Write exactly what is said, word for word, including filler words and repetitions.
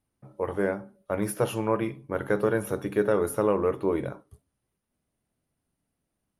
Ordea, aniztasun hori merkatuaren zatiketa bezala ulertu ohi da.